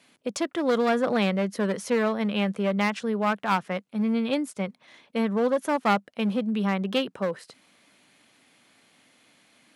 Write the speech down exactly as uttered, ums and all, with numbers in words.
It tipped a little as it landed so that Cyril and Anthea naturally walked off it, and in an instant it had rolled itself up and hidden behind a gate post.